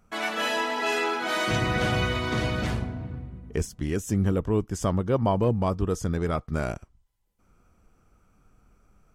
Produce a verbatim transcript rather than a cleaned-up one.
S B S Sinhala ප්‍රවෘත්ති සමග මම මధుර සෙනවිරත්න.